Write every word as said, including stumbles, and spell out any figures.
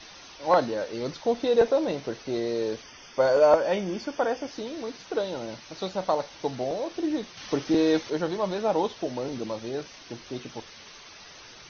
Olha, eu desconfiaria também, porque a, a início parece assim muito estranho, né? Mas se você fala que ficou bom, eu acredito. Porque eu já vi uma vez arroz com manga, uma vez, que eu fiquei tipo,